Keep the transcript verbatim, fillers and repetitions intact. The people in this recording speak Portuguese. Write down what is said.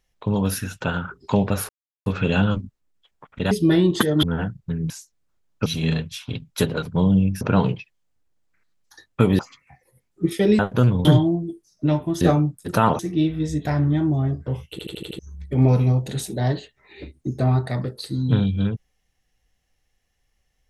Como você está? Como passou o feriado? Feriado, Infelizmente, eu não- né? Antes do Dia de Dia das Mães. Pra onde? Foi infelizmente visitar não? não, não consegui, não Você tá lá? consegui visitar minha mãe, porque eu moro em outra cidade, então acaba que Uhum.